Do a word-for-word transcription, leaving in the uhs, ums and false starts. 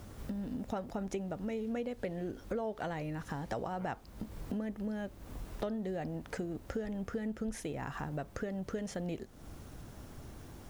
ความความจริงแบบไม่ไม่ได้เป็นโรคอะไรนะคะแต่ว่าแบบเมื่อเมื่อต้นเดือนคือเพื่อนเพื่อนเพิ่งเสียค่ะแบบเพื่อนเพื่อนสนิท